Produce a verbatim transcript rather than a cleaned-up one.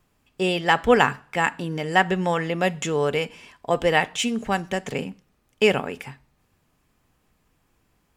e la polacca in La bemolle maggiore, opera cinquantatré, Eroica.